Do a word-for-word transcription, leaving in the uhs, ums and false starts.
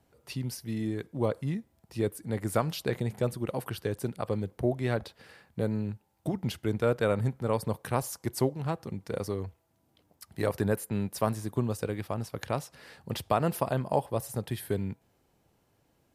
Teams wie U A E, die jetzt in der Gesamtstärke nicht ganz so gut aufgestellt sind, aber mit Poggi halt einen guten Sprinter, der dann hinten raus noch krass gezogen hat und der also wie auf den letzten zwanzig Sekunden, was der da gefahren ist, war krass. Und spannend vor allem auch, was es natürlich für ein